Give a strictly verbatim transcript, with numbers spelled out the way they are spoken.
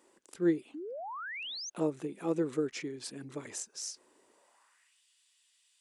three of the other virtues and vices.